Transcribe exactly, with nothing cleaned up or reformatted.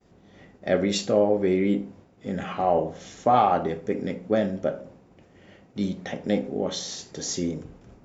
Every store varied in how far their picnic went, but the technique was the same.